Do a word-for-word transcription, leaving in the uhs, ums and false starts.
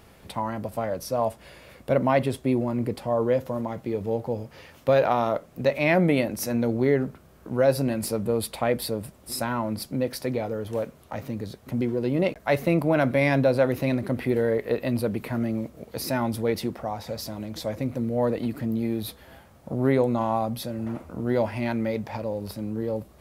guitar amplifier itself, but it might just be one guitar riff or it might be a vocal. But uh, the ambience and the weird resonance of those types of sounds mixed together is what I think is can be really unique. I think when a band does everything in the computer, it ends up becoming, it sounds way too processed sounding. So I think the more that you can use real knobs and real handmade pedals and real